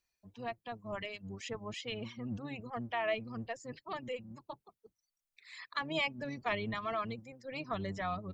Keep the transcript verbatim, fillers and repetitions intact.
শুধু একটা ঘরে বসে বসে দুই ঘন্টা আড়াই ঘন্টা সিনেমা দেখবো আমি একদমই পারি না আমার অনেকদিন ধরেই হলে যাওয়া হচ্ছে